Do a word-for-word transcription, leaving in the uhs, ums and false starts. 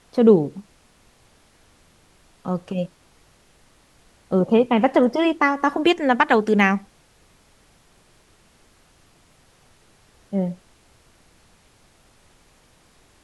cho đủ. Ok. Ừ thế mày bắt đầu trước đi, tao tao không biết là bắt đầu từ nào. Ừ.